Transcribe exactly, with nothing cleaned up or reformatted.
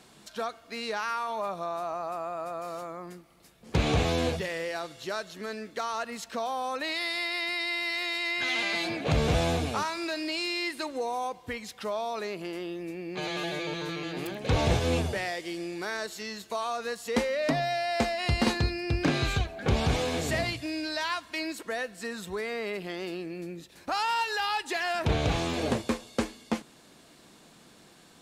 Struck the hour, day of judgment, God is calling. Underneath the war pigs crawling, begging mercies for the sins. Satan laughing spreads his wings. Oh Lord, yeah.